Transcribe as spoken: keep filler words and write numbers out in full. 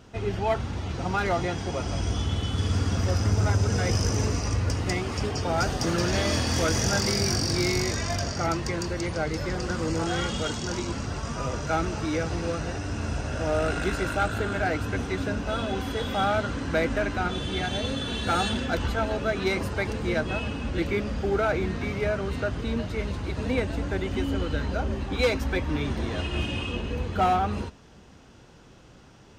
Is what हमारे audience को बताओ। First of all I would like to thank you Partha, जिन्होंने पर्सनली ये काम के अंदर, ये गाड़ी के अंदर उन्होंने पर्सनली काम किया हुआ है। जिस हिसाब से मेरा एक्सपेक्टेशन था उससे फार बेटर काम किया है। काम अच्छा होगा ये एक्सपेक्ट किया था, लेकिन पूरा इंटीरियर उसका थीम चेंज इतनी अच्छी तरीके से हो जाएगा ये एक्सपेक्ट नहीं किया। काम